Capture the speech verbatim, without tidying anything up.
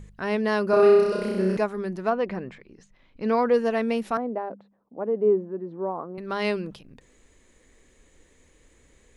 I am now going to look into the government of other countries, in order that I may find out what it is that is wrong in my own kingdom.